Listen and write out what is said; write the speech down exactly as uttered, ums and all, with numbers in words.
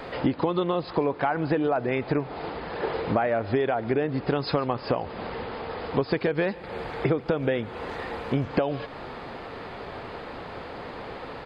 E quando nós colocarmos ele lá dentro, vai haver a grande transformação. Você quer ver? Eu também. Então,